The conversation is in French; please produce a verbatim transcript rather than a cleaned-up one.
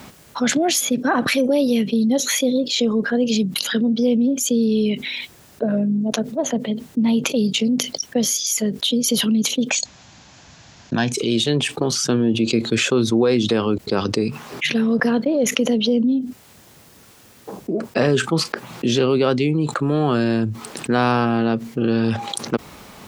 Franchement, je sais pas. Après, ouais, il y avait une autre série que j'ai regardée que j'ai vraiment bien aimée. C'est. Euh, attends, comment ça s'appelle? Night Agent. Je sais pas si ça te dit. C'est sur Netflix. Night Agent, je pense que ça me dit quelque chose. Ouais, je l'ai regardé. Je l'ai regardé. Est-ce que t'as bien aimé? Euh, je pense que j'ai regardé uniquement euh, la, la, la, la